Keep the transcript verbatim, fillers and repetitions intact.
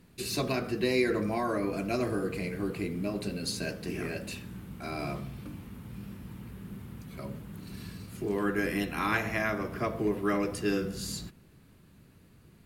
Sometime today or tomorrow, another hurricane, Hurricane Milton, is set to yeah. hit. Um, so, Florida, and I have a couple of relatives